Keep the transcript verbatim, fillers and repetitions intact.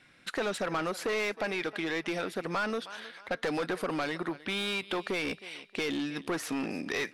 Que los hermanos sepan, y lo que yo les dije a los hermanos, tratemos de formar el grupito, que, que él pues